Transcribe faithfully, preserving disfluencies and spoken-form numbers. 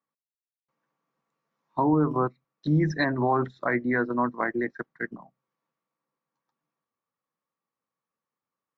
However, these and Wolff's ideas are not widely accepted now.